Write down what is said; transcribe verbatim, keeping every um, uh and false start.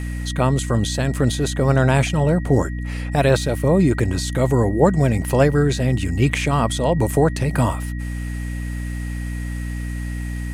This comes from San Francisco International Airport. At S F O, you can discover award-winning flavors and unique shops all before takeoff.